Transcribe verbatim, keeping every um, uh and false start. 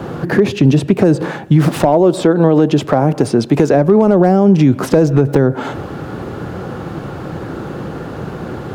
Christian just because you've followed certain religious practices, because everyone around you says that they're